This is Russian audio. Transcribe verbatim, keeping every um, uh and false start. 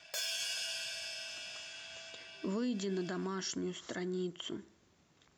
выйди на домашнюю страницу